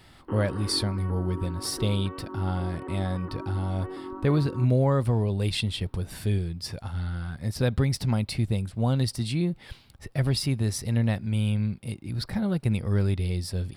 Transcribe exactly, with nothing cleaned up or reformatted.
or at least certainly were within a state, uh, and uh, there was more of a relationship with foods. Uh, and so that brings to mind two things. One is, did you ever see this internet meme? It, it was kind of like in the early days of